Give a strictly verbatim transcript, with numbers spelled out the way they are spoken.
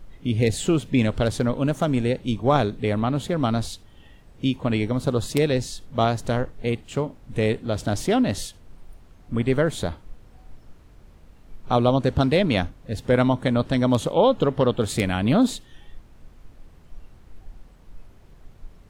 Y Jesús vino para hacernos una familia igual de hermanos y hermanas. Y cuando lleguemos a los cielos va a estar hecho de las naciones. Muy diversa. Hablamos de pandemia. Esperamos que no tengamos otro por otros cien años.